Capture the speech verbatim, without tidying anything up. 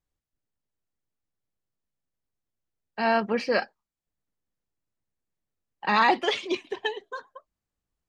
呃，不是。哎，对，你对。